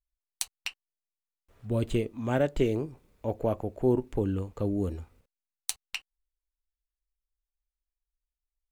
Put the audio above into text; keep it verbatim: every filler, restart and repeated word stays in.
Boche marateng okwako kor polo kawuono.